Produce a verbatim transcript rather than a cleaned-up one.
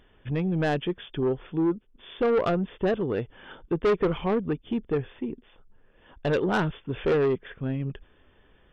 The magic stool flew so unsteadily that they could hardly keep their seats, and at last the fairy exclaimed,